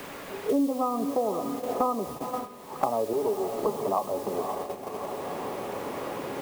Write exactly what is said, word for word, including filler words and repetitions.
In the wrong forum, promise me. And I do, lady, but cannot make it.